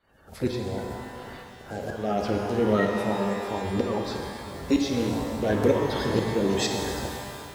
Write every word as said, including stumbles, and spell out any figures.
Vergissingen. Of later het nummer van, van brood. Iets nu bij brood geïntroduceerd.